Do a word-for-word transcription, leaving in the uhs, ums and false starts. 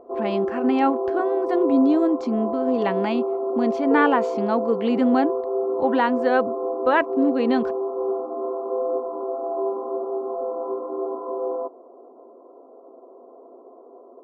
फ्राय ओंखारनायाव थोंजों बिनि उनथिं बोहैलांनाय मोनसे नाला सिङाव गोग्लैदोंमोन। अब्ला आं जोबोद मुगैनो ओंखार